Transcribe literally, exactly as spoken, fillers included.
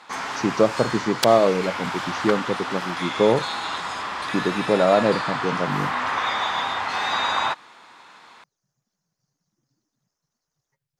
Si tú has participado de la competición que te clasificó, si tu equipo la gana, eres campeón también.